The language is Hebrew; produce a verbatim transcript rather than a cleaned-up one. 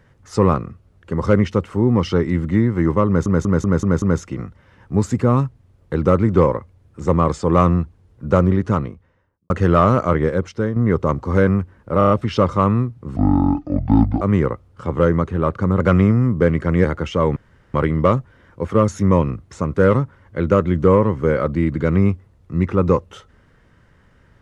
סולן. כמו כן השתתפו משה איבגי ויובל מס, מס, מס, מס, מס, מסקין. מוסיקה, אלדד לידור. זמר סולן, דני ליטני. מקהלה, אריה אפשטיין, יותם כהן, רפי שחם ועודד אמיר. חברי מקהלת קמרגנים, בני קניה הקשה ומרימבה, עופרה סימון, פסנתר, אלדד לידור ועדי דגני, מקלדות.